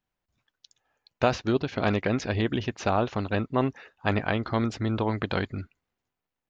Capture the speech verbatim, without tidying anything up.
Das würde für eine ganz erhebliche Zahl von Rentnern eine Einkommensminderung bedeuten.